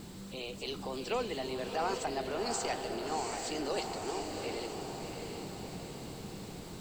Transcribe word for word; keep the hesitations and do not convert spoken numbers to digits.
eh, el control de la libertad avanza en la provincia terminó haciendo esto, ¿no? El,